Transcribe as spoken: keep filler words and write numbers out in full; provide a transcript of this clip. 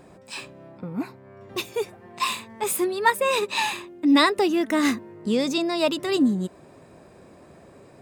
んすみません。なんというか友人のやりとりに似